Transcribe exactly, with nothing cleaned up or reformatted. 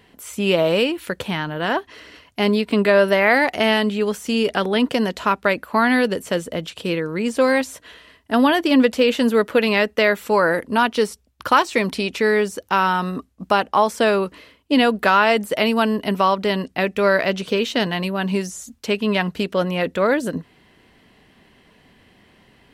C A for Canada. And you can go there and you will see a link in the top right corner that says Educator Resource. And one of the invitations we're putting out there for not just classroom teachers, um, but also, you know, guides, anyone involved in outdoor education, anyone who's taking young people in the outdoors. And